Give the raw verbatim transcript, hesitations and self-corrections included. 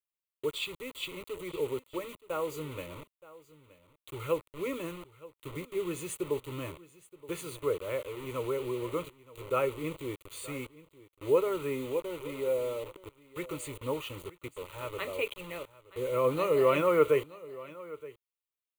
What she did, she interviewed over twenty thousand men to help women to be irresistible to men. This is great. I, you know, we're, we're going to, to dive into it to see what are the what are the, uh, the preconceived notions that people have about. I'm taking notes. Uh, oh no, I know you're taking.